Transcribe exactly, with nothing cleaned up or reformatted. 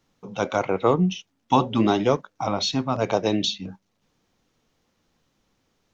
Un joc de carrerons pot donar lloc a la seva decadència.